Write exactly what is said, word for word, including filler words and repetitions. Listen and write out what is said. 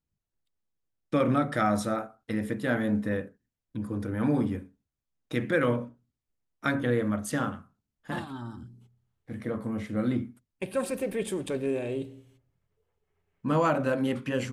Torno a casa ed effettivamente incontro mia moglie, che però anche lei è marziana, eh, Ah, perché l'ho conosciuta lì. e cosa ti è piaciuto di lei? Ma guarda, mi è piaciuto.